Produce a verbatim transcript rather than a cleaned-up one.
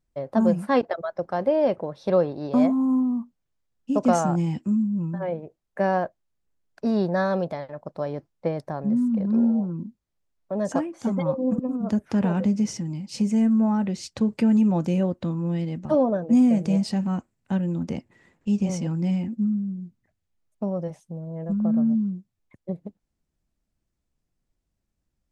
えー多分はい。埼玉とかでこう広いあ家あ、いいですとか、ね。うん。はい、がいいなみたいなことは言ってたんですけうんど、うん。なんか自然埼玉、うん、だな、ったらあれそうです。ですよね。自然もあるし、東京にも出ようと思えれば、そうなんですねえ、よね。電車があるので、いいですうん、よね。うん。そうですね。うだから、ん。